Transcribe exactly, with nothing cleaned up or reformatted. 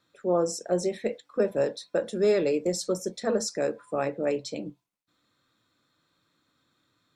'Twas as if it quivered, but really this was the telescope vibrating.